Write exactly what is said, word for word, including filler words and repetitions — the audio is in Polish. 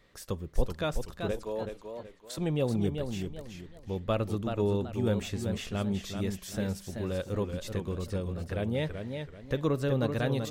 tekstowy podcast, którego w sumie miał nie być, bo bardzo długo biłem się z myślami, czy jest sens w ogóle robić tego rodzaju nagranie. Tego rodzaju nagranie